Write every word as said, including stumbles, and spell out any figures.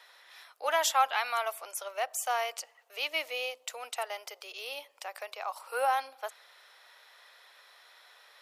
Oder schaut einmal auf unsere Website w w w punkt tontalente punkt de, da könnt ihr auch hören, was